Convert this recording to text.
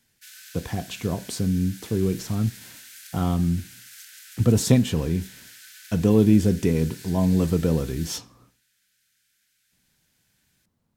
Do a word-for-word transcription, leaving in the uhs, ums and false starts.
the patch drops in three weeks' time. Um, but essentially, abilities are dead, long live abilities.